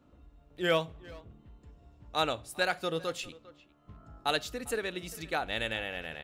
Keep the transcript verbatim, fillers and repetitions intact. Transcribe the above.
Jo. Ano, Sterak to dotočí. Ale čtyřicet devět lidí si říká, ne, ne, ne, ne, ne, ne.